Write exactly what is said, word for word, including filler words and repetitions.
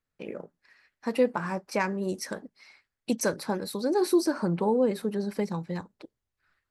内容，它就会把它加密成一整串的数字，那个数字很多位数，就是非常非常多。